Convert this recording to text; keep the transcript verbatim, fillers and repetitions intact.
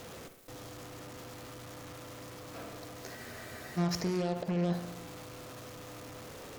Ах ты, акула!